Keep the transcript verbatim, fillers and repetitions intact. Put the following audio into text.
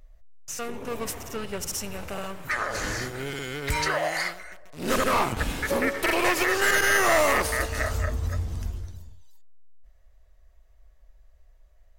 Santo gostillo, señora. ¡No! ¡Son todos míos!